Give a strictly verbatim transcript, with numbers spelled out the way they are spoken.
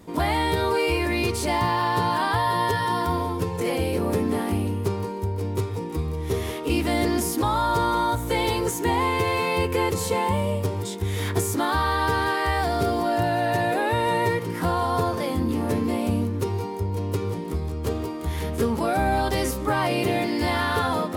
When we reach out, day or night, even small things make a change. A smile, a word, calling your name. The world is brighter now.